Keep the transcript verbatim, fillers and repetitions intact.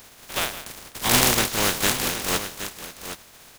I'm moving towards this way.